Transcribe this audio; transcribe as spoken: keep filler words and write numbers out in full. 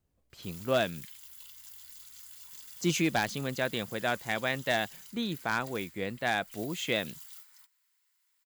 评论。继续把新闻焦点回到台湾的立法委员的补选。